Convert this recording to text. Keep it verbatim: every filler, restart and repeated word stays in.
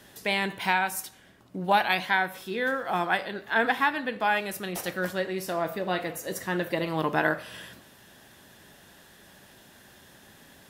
expand past what I have here. Um, I, and I haven't been buying as many stickers lately, so I feel like it's, it's kind of getting a little better.